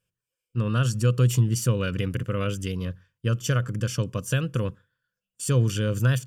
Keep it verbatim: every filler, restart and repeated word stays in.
Но нас ждет очень веселое времяпрепровождение. Я вот вчера, когда шел по центру, все уже, знаешь,